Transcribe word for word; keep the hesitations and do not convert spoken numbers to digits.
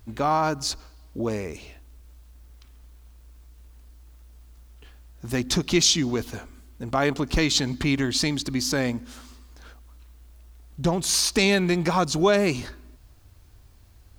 God's way. They took issue with him. And by implication, Peter seems to be saying, don't stand in God's way.